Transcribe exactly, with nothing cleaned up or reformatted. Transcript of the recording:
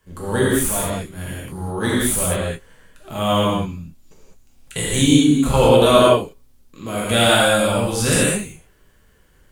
Great fight, man. Great fight. Um, and he called out my guy, Jose.